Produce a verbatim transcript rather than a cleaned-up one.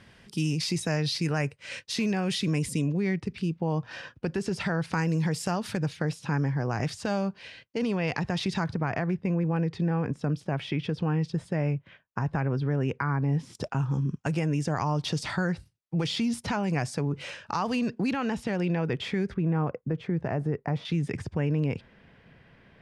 She says she like, she knows she may seem weird to people, but this is her finding herself for the first time in her life. So anyway, I thought she talked about everything we wanted to know and some stuff she just wanted to say. I thought it was really honest. Um, again, these are all just her, what she's telling us. So all we, we don't necessarily know the truth. We know the truth as it, as she's explaining it.